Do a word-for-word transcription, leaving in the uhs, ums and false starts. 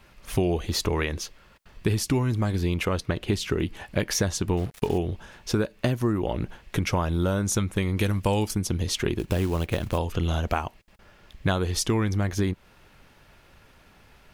for historians. The Historians magazine tries to make history accessible for all, so that everyone can try and learn something and get involved in some history that they want to get involved and learn about. Now, the Historians magazine